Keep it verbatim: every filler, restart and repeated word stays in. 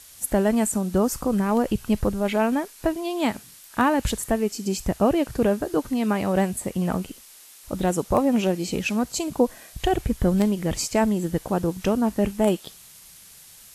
Ustalenia są doskonałe i niepodważalne? Pewnie nie, ale przedstawię Ci dziś teorie, które według mnie mają ręce i nogi. Od razu powiem, że w dzisiejszym odcinku czerpię pełnymi garściami z wykładów Johna Verweeky.